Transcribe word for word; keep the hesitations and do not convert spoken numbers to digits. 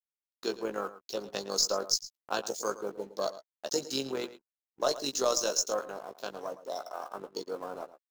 Goodwin or Kevin Pangos starts. I prefer Goodwin, but I think Dean Wade likely draws that start, and I, I kind of like that uh, on a bigger lineup.